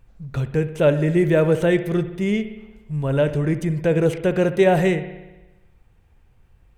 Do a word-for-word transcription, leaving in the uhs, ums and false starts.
घटत चाललेली व्यावसायिक वृत्ती मला थोडी चिंताग्रस्त करते आहे.